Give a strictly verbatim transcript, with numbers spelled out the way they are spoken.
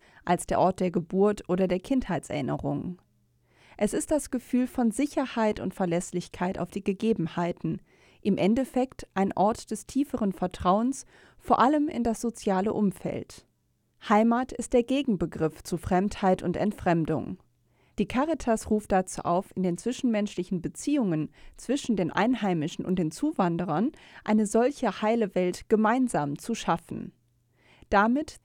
als der Ort der Geburt oder der Kindheitserinnerungen. Es ist das Gefühl von Sicherheit und Verlässlichkeit auf die Gegebenheiten, im Endeffekt ein Ort des tieferen Vertrauens, vor allem in das soziale Umfeld. Heimat ist der Gegenbegriff zu Fremdheit und Entfremdung. Die Caritas ruft dazu auf, in den zwischenmenschlichen Beziehungen zwischen den Einheimischen und den Zuwanderern eine solche heile Welt gemeinsam zu schaffen. Damit